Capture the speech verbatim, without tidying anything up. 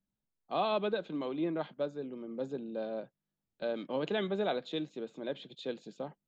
اه بدأ في المقاولين، راح بازل، ومن بازل آم، هو طلع من بازل على تشيلسي، بس ما لعبش في تشيلسي صح؟